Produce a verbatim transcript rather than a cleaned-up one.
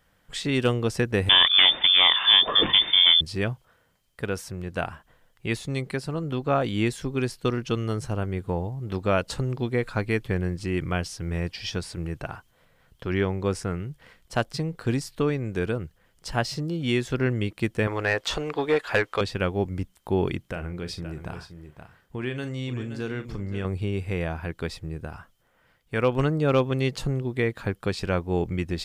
혹시 이런 것에 대해 지요? 그렇습니다. 예수님께서는 누가 예수 그리스도를 쫓는 사람이고 누가 천국에 가게 되는지 말씀해 주셨습니다. 두려운 것은 자칭 그리스도인들은 자신이 예수를 믿기 때문에 천국에 갈 것이라고 믿고 있다는 것입니다. 우리는 이 문제를 분명히 해야 할 것입니다. 여러분은 여러분이 천국에 갈 것이라고 믿으십니까?